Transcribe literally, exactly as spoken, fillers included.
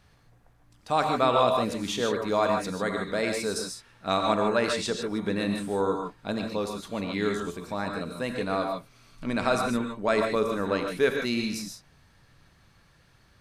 talking about a lot of things that we share with the audience on a regular basis uh, on a relationship that we've been in for, I think, close to twenty years with the client that I'm thinking of. I mean, a husband and wife, both in their late fifties.